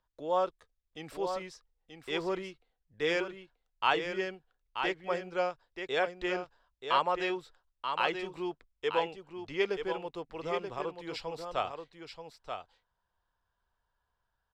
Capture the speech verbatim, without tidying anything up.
quark, Infosys, every, del, IBM, take Mahindra, Airtel, Amadeus, IT group এবং DLF এর মতো প্রধান ভারতীয় সংস্থা